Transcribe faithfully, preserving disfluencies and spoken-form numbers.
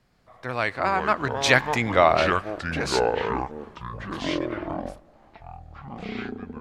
They're like, oh, I'm not rejecting God. Rejecting just, God. Just